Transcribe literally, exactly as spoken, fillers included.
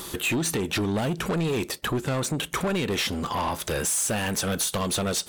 Tuesday, July twenty-eighth, two thousand twenty edition of the SANS Internet Storm Center's